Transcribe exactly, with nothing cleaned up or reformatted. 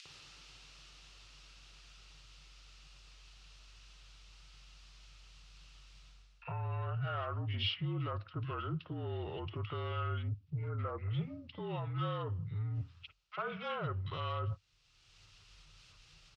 হ্যাঁ আরো বেশিও লাগতে পারে, তো অতটা লাভ নেই। তো আমরা হ্যাঁ